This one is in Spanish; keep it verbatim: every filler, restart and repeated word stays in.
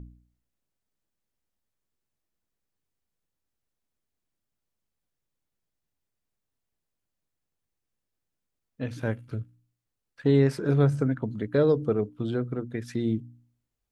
Exacto. Sí, es, es bastante complicado, pero pues yo creo que sí.